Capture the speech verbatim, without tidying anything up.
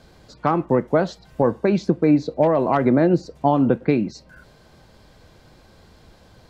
Camp request for face-to-face oral arguments on the case.